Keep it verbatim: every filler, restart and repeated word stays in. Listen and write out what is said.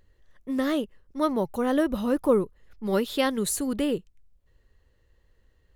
নাই, মই মকৰালৈ ভয় কৰোঁ। মই সেয়া নুচুও দেই।